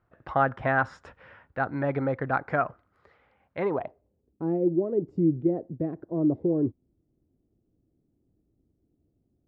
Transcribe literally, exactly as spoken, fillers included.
podcast dot mega maker dot co. Anyway, I wanted to get back on the horn